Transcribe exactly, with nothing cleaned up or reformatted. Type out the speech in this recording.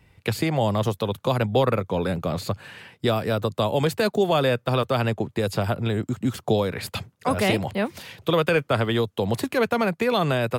ja Simo on asustellut kahden border collien kanssa. Ja, ja tota, omistaja kuvaili, että hän on vähän niin kuin, tiedätkö, yksi koirista. Okei, okay, Simo. Jo. Tulivat erittäin hyvin juttuun. Mutta sitten kävi tämmöinen tilanne, että